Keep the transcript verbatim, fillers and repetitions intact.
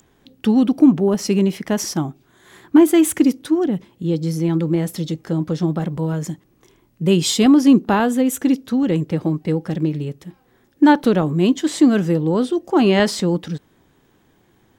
Tudo com boa significação. Mas a escritura, ia dizendo o mestre de campo João Barbosa. Deixemos em paz a escritura, interrompeu o Carmelita. Naturalmente o senhor Veloso conhece outros.